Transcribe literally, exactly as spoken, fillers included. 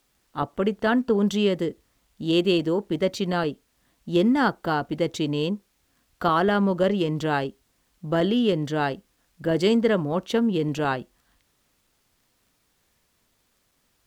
அப்படித்தான் தோன்றியது ஏதேதோ பிதற்றினாய் என்ன அக்கா பிதற்றினேன் காலாமுகர் என்றாய் பலி என்றாய் கஜேந்திர மோட்சம் என்றாய்.